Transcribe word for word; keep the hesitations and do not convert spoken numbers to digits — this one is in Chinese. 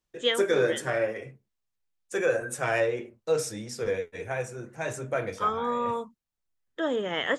这个人才这个人才二十一岁而已，他也是他也是半个小孩耶。哦，对耶，而